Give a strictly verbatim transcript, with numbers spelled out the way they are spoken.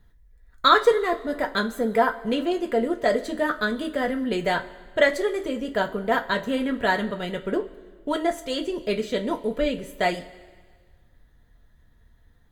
ఆచరణాత్మక అంశంగా, నివేదికలు తరచుగా అంగీకారం లేదా ప్రచురణ తేదీ కాకుండా అధ్యయనం ప్రారంభమైనప్పుడు ఉన్న స్టేజింగ్ ఎడిషన్ను ఉపయోగిస్తాయి.